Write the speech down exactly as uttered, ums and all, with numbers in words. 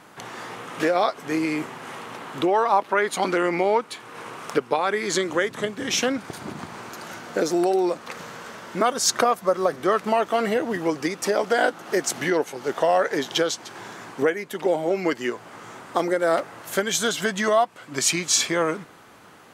The, uh, the door operates on the remote. The body is in great condition. There's a little, not a scuff, but like dirt mark on here. We will detail that. It's beautiful. The car is just ready to go home with you. I'm gonna finish this video up. The seats here